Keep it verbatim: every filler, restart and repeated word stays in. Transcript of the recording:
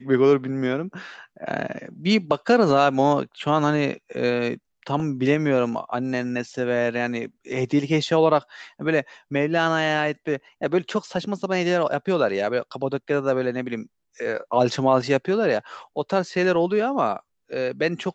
ekmek olur bilmiyorum. Ee, bir bakarız abi, o şu an hani e, tam bilemiyorum annen ne sever yani, hediyelik eşya olarak böyle Mevlana'ya ait bir, ya böyle çok saçma sapan hediyeler yapıyorlar ya, böyle Kapadokya'da da böyle ne bileyim e, alçı malçı yapıyorlar ya, o tarz şeyler oluyor ama e, ben çok